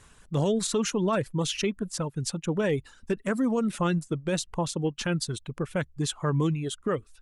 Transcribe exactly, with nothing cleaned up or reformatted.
The whole social life must shape itself in such a way that everyone finds the best possible chances to perfect this harmonious growth.